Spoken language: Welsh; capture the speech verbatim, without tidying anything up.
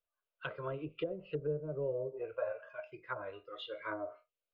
ac mae ugain llyfr ar ôl i'r ferch allu cael dros yr haf.